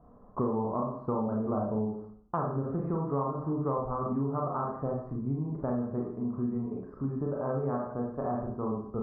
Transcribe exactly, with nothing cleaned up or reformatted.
Grow on so many levels. As an official Drama School Dropout, you have access to unique benefits including exclusive early access to episodes